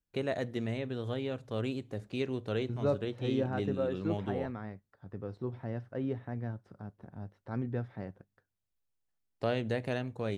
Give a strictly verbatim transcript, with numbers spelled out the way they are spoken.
المشكلة قد ما هي بتغير طريقة تفكير وطريقة بالظبط، هي نظرتي هتبقى اسلوب حياة للموضوع. معاك، هتبقى اسلوب حياة في اي حاجة هت... هت... هتتعامل بيها في حياتك. طيب ده كلام كويس.